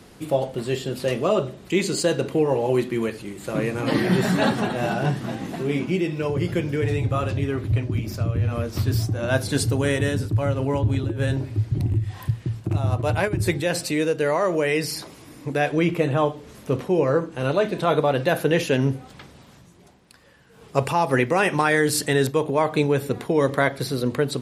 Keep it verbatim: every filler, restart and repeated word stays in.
default position of saying, well, Jesus said the poor will always be with you. So, you know, we just, uh, we, he didn't know, he couldn't do anything about it, neither can we. So, you know, it's just, uh, that's just the way it is. It's part of the world we live in. Uh, but I would suggest to you that there are ways that we can help the poor. And I'd like to talk about a definition of poverty. Bryant Myers, in his book, Walking with the Poor, Practices and Principles